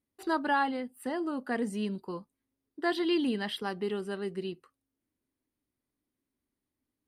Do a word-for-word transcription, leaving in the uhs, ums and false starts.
набрали целую корзинку. Даже Лили нашла березовый гриб.